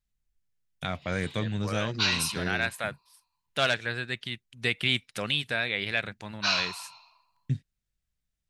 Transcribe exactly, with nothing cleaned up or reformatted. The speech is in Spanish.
Aparte de que todo el Te mundo sabe puedo eso, mencionar entonces, hasta todas las clases de, cri- de kriptonita, que ahí se la respondo una vez.